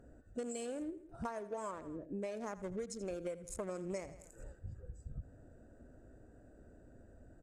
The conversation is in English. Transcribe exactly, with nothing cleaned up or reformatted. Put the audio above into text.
The name Haiwan may have originated from a myth.